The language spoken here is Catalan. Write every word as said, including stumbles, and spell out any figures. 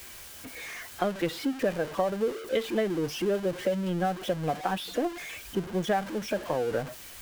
El que sí que recordo és la il·lusió de fer ninots amb la pasta i posar-los a coure.